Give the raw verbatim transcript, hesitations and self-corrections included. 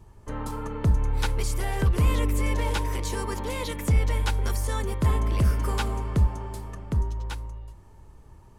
Мечтаю ближе к тебе, хочу быть ближе к тебе, но все не так легко.